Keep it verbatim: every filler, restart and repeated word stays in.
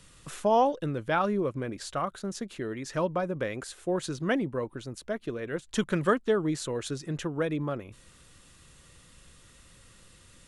A fall in the value of many stocks and securities held by the banks forces many brokers and speculators to convert their resources into ready money.